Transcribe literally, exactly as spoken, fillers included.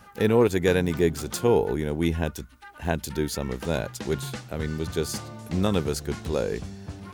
in order to get any gigs at all, you know, we had to had to do some of that, which, I mean, was just, none of us could play.